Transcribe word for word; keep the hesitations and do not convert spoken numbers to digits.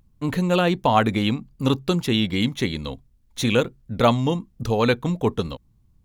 സംഘങ്ങളായി പാടുകയും നൃത്തം ചെയ്യുകയും ചെയ്യുന്നു, ചിലർ ഡ്രമ്മും ധോലക്കും കൊട്ടുന്നു.